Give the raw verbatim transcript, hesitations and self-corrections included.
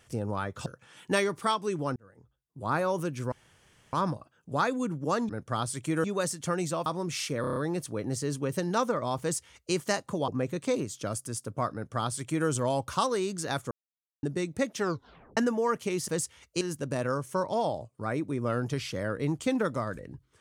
D N Y culture. Now, you're probably wondering, why all the drama? Why would one prosecutor, U S Attorney's Office, problem sharing its witnesses with another office if that co-op make a case? Justice Department prosecutors are all colleagues after the big picture, and the more cases is the better for all, right? We learn to share in kindergarten.